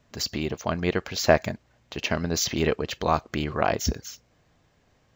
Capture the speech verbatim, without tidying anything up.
the speed of one meter per second, determine the speed at which block B rises.